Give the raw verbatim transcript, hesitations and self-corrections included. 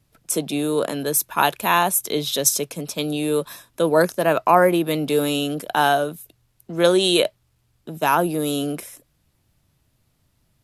to do in this podcast is just to continue the work that I've already been doing of really valuing